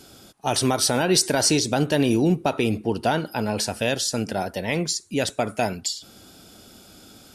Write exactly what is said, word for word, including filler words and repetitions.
Els mercenaris tracis van tenir un paper important en els afers entre atenencs i espartans.